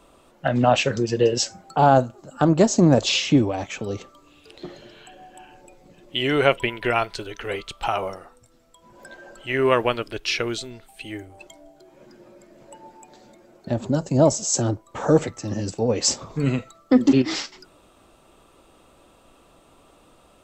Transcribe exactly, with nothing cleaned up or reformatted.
I'm not sure whose it is. Uh, I'm guessing that's Shu, actually. You have been granted a great power. You are one of the chosen few. And if nothing else, it sounds perfect in his voice. Indeed.